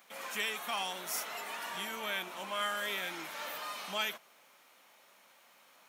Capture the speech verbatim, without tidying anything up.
Jay calls you and Omari and Mike